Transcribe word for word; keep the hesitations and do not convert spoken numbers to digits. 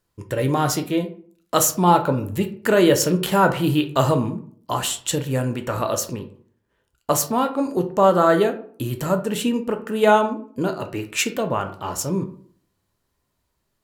त्रैमासिके अस्माकं विक्रयसङ्ख्याभिः अहम् आश्चर्यान्वितः अस्मि। अस्माकं उत्पादाय एतादृशीं प्रतिक्रियां न अपेक्षितवान् आसम्।